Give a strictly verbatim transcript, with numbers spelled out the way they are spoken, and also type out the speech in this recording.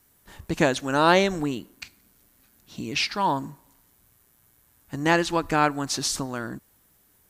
Because when I am weak, he is strong. And that is what God wants us to learn.